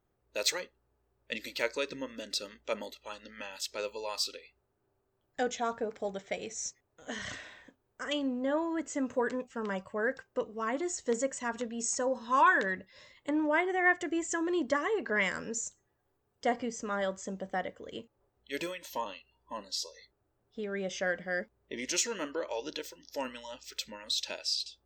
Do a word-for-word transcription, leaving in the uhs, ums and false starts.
That's right. And you can calculate the momentum by multiplying the mass by the velocity. Ochako pulled a face. Ugh. I know it's important for my quirk, but why does physics have to be so hard? And why do there have to be so many diagrams? Deku smiled sympathetically. You're doing fine, honestly, he reassured her. If you just remember all the different formula for tomorrow's test,